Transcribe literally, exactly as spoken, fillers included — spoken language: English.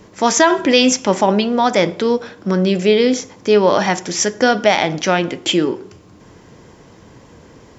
For some planes performing more than two maneuvers, they will have to circle back and join the queue.